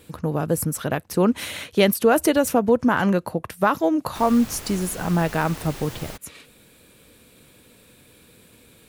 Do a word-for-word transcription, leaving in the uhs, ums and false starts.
Nova Wissensredaktion. Jens, du hast dir das Verbot mal angeguckt. Warum kommt dieses Amalgamverbot jetzt?